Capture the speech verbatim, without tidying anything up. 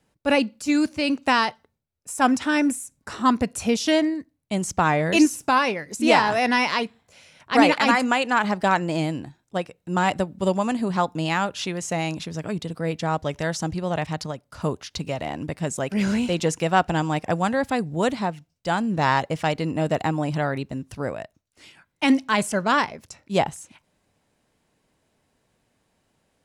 But I do think that sometimes competition inspires. Inspires. Yeah. yeah. And I, I, I right. mean, and I, I might not have gotten in. Like my the the woman who helped me out, she was saying, she was like, oh, you did a great job. Like there are some people that I've had to like coach to get in because like really? they just give up. And I'm like, I wonder if I would have done that if I didn't know that Emily had already been through it. And I survived. Yes.